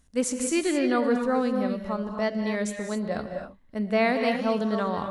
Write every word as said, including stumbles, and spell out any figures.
They succeeded in overthrowing him upon the bed nearest the window, and there they held him in awe.